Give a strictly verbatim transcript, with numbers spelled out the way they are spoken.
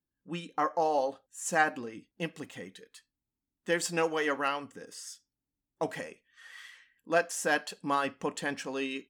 We are all, sadly, implicated. There's no way around this. Okay, let's set my potentially